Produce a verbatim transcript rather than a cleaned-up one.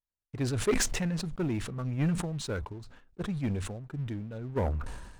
It is a fixed tenet of belief among uniform circles that a uniform can do no wrong,